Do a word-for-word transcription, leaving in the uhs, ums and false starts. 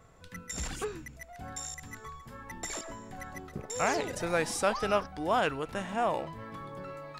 Alright, it says I sucked enough blood. What the hell?